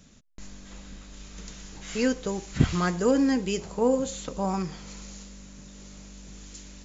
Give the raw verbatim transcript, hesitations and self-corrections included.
ютуб мадонна бит гоуз он